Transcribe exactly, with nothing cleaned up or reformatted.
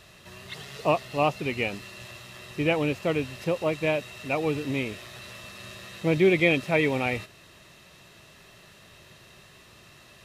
Oh, lost it again. See that when it started to tilt like that? That wasn't me. I'm going to do it again and tell you when I